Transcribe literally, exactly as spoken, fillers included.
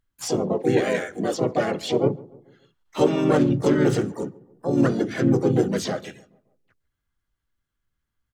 بسبب قضية يعني الناس ما بتعرف شغل، هم الكل في الكل، هم اللي بيحلوا كل المشاكل.